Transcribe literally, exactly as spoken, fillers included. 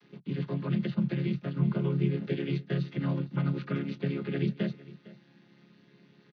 Y los componentes son periodistas, nunca lo olviden, periodistas que no van a buscar el misterio, periodistas.